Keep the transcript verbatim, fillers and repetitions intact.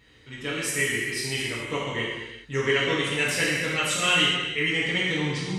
Ritti alle stelle, che significa purtroppo che gli operatori finanziari internazionali evidentemente non giudicano